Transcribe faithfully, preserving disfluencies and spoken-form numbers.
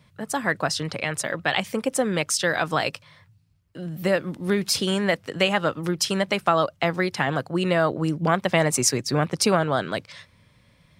That's a hard question to answer, but I think it's a mixture of like the routine that they have a routine that they follow every time. Like we know we want the fantasy suites. We want the two on one. Like